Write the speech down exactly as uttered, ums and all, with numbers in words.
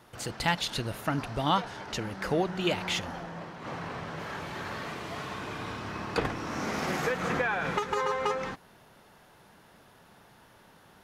It's attached to the front bar to record the action. We're good to go.